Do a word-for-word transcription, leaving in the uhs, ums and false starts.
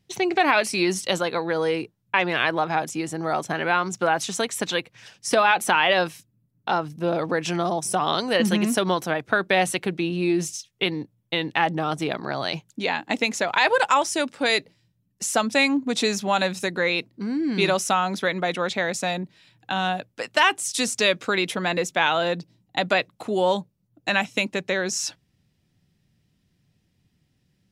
Just think about how it's used as like a really, I mean, I love how it's used in Royal Tenenbaums, but that's just like such like so outside of of the original song that it's mm-hmm. like it's so multi-purpose. It could be used in in ad nauseum, really. Yeah, I think so. I would also put Something, which is one of the great mm. Beatles songs written by George Harrison. Uh, but that's just a pretty tremendous ballad, but cool. And I think that there's